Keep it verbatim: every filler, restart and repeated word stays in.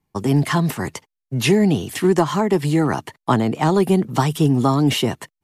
in comfort, journey through the heart of Europe on an elegant Viking longship